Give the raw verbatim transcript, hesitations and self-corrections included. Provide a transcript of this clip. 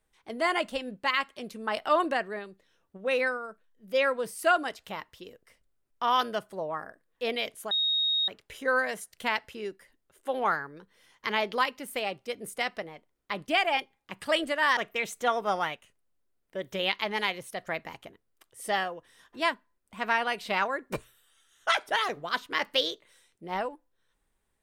And then I came back into my own bedroom where there was so much cat puke on the floor in its like, like purest cat puke form. And I'd like to say I didn't step in it. I didn't. I cleaned it up. Like there's still the like the damn, and then I just stepped right back in it. So yeah, have I like showered? Did I wash my feet? No.